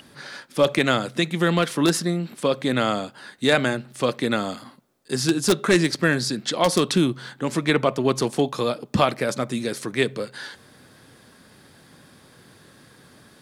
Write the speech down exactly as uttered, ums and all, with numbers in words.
Fucking uh, thank you very much for listening. Fucking uh, yeah, man. Fucking uh, it's it's a crazy experience. And also, too, don't forget about the What's So Full podcast. Not that you guys forget, but